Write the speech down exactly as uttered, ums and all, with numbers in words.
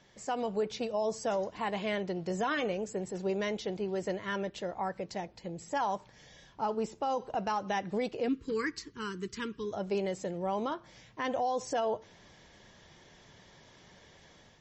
some of which he also had a hand in designing, since, as we mentioned, he was an amateur architect himself. Uh, we spoke about that Greek import, uh, the Temple of Venus in Roma, and also